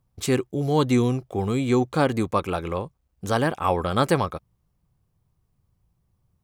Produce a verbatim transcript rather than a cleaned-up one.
चेर उमो दिवन कोणूय येवकार दिवपाक लागलो जाल्यार आवडना तें म्हाका.